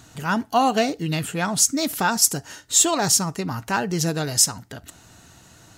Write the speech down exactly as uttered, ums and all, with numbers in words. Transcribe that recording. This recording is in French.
Graham aurait une influence néfaste sur la santé mentale des adolescentes.